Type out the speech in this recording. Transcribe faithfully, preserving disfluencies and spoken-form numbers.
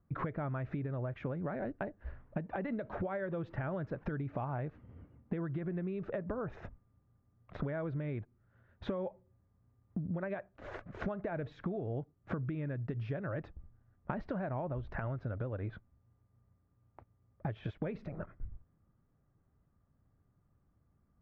quick on my feet intellectually, right? I, I, I didn't acquire those talents at thirty-five. They were given to me at birth. That's the way I was made. So when I got flunked out of school for being a degenerate, I still had all those talents and abilities. I was just wasting them.